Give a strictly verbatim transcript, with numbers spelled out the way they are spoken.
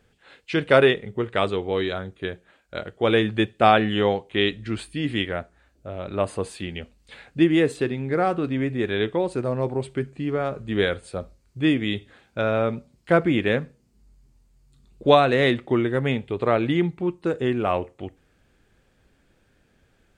cercare in quel caso poi anche eh, qual è il dettaglio che giustifica eh, l'assassinio. Devi essere in grado di vedere le cose da una prospettiva diversa, devi eh, capire quale è il collegamento tra l'input e l'output.